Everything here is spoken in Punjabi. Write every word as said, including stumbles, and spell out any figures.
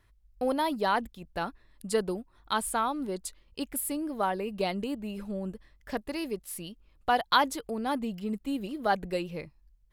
ਉਨ੍ਹਾਂ ਯਾਦ ਕੀਤਾ, ਜਦੋਂ ਅਸਾਮ ਵਿੱਚ ਇੱਕ ਸਿੰਙ ਵਾਲੇ ਗੈਂਡੇ ਦੀ ਹੋਂਦ ਖ਼ਤਰੇ ਵਿੱਚ ਸੀ, ਪਰ ਅੱਜ ਉਨ੍ਹਾਂ ਦੀ ਗਿਣਤੀ ਵੀ ਵਧ ਗਈ ਹੈ।